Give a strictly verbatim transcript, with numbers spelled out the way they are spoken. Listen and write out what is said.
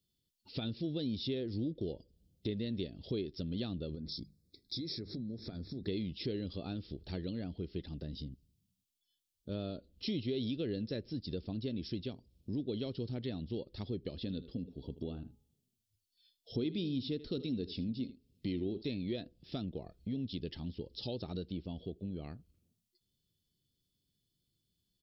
反复问一些如果点点点会怎么样的问题，即使父母反复给予确认和安抚，他仍然会非常担心。呃，拒绝一个人在自己的房间里睡觉，如果要求他这样做，他会表现得痛苦和不安。回避一些特定的情境，比如电影院、饭馆、拥挤的场所、嘈杂的地方或公园。